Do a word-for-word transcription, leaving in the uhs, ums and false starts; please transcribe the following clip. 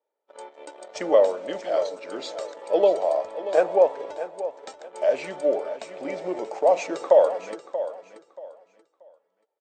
To our new passengers, aloha and welcome. As you board, please move across your car to make